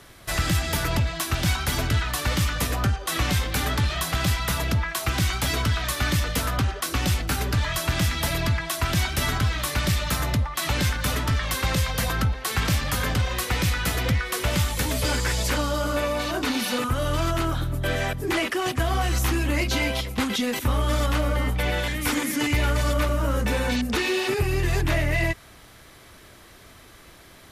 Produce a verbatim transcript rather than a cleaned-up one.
Cefa